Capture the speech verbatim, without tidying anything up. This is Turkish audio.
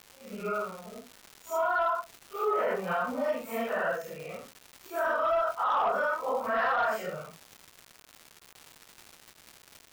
Sonra dur dedim ya, bunları bitene kadar süreyim. Kitabı aldım, okumaya başladım.